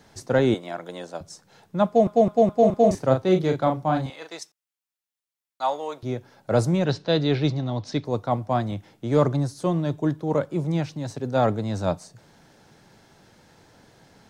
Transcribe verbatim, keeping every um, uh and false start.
строения организации. Напомню, стратегия компании – это технологии, размеры, стадии жизненного цикла компании, ее организационная культура и внешняя среда организации.